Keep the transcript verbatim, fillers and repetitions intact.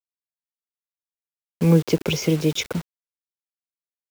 мультик про сердечко.